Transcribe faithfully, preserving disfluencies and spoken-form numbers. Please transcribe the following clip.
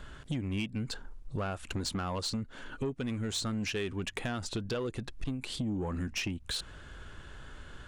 "You needn't," laughed Miss Malison, opening her sunshade, which cast a delicate pink hue on her cheeks.